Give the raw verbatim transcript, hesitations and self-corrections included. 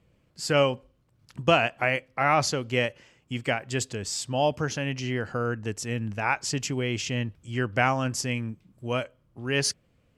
So, but I, I also get, you've got just a small percentage of your herd that's in that situation. You're balancing what risk